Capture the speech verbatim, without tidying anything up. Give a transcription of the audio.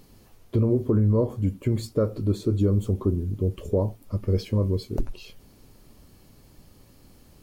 De nombreux polymorphes du tungstate de sodium sont connus, dont trois à pression atmosphérique.